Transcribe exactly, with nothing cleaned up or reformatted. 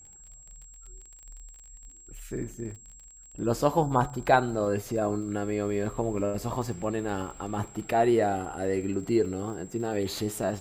Sí, sí. Los ojos masticando, decía un amigo mío. Es como que los ojos se ponen a, a masticar y a, a deglutir, ¿no? Tiene una belleza